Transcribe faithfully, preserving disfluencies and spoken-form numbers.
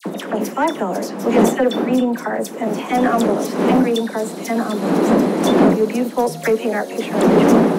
That's five dollars. We'll get a set of greeting cards and ten envelopes. ten greeting cards, ten envelopes. It'll be a beautiful spray paint art picture.